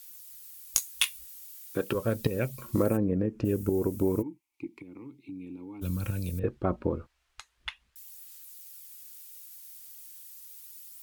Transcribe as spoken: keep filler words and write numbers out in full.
Katuka adek marangine tye buruburu kiketo i nge lawala marangine purple.